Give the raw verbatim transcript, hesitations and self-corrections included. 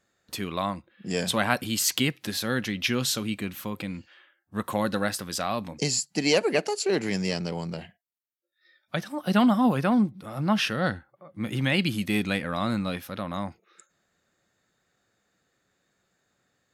too long. Yeah. So I had he skipped the surgery just so he could fucking record the rest of his album. Is did he ever get that surgery in the end, I wonder? I don't I don't know. I don't I'm not sure. He maybe he did later on in life, I don't know.